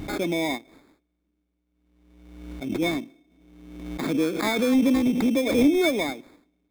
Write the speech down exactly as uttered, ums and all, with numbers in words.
some more. And then, are there, are there even any people in your life